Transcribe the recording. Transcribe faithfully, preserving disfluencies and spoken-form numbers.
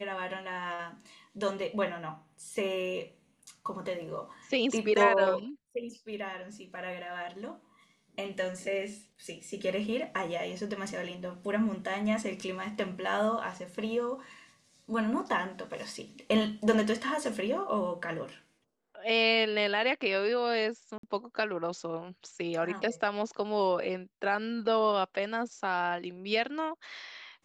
grabaron la... donde, bueno, no, se, ¿cómo te digo? Se inspiraron. Tipo, se inspiraron, sí, para grabarlo. Entonces, sí, si quieres ir, allá, y eso es demasiado lindo. Puras montañas, el clima es templado, hace frío. Bueno, no tanto, pero sí. ¿En, ¿Donde tú estás hace frío o calor? En el área que yo vivo es un poco caluroso. Sí, Ah, ahorita ok. estamos como entrando apenas al invierno,